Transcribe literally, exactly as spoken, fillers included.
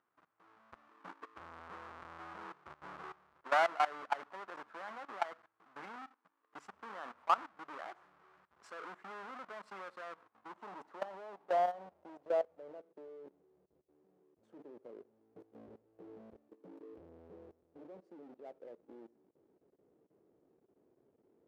Well, I, I think the framework like dream, discipline, and fun, D D F. So if you really don't see yourself within the triangle, then you just may not be suitable for it. You don't see the job that you